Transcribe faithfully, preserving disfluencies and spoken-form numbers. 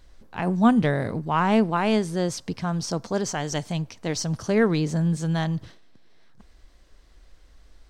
I wonder why, why has this become so politicized? I think there's some clear reasons. And then